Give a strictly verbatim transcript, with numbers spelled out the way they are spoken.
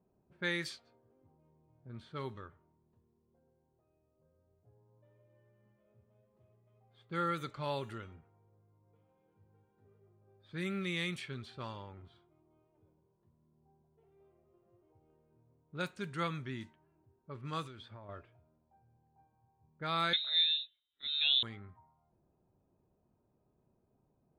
faced and sober. Stir the cauldron. Sing the ancient songs. Let the drumbeat of mother's heart guide.